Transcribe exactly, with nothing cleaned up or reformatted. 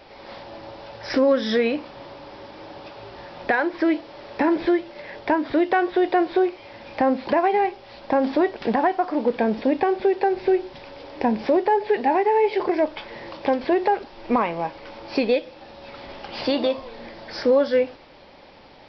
Служи. Танцуй, танцуй, танцуй, танцуй, танцуй. Танц... Давай, давай, танцуй. Давай по кругу. Танцуй, танцуй, танцуй. Танцуй, танцуй. Давай, давай еще кружок. Танцуй, танцуй. Майла. Сидеть. Сидеть. Служи.